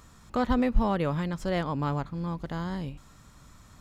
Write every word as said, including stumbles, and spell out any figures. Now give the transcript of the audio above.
ก็ถ้าไม่พอเดี๋ยวให้นักแสดงออกมาวัดข้างนอกก็ได้